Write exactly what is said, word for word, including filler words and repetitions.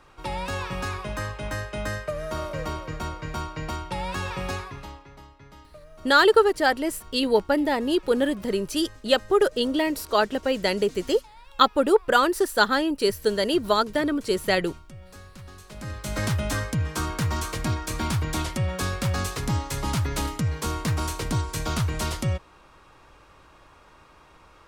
నాలుగవ చార్లెస్ ఈ ఒప్పందాన్ని పునరుద్ధరించి ఎప్పుడు ఇంగ్లాండ్ స్కాట్లపై దండెత్తితే అప్పుడు ఫ్రాన్స్ సహాయం చేస్తుందని వాగ్దానము చేశాడు.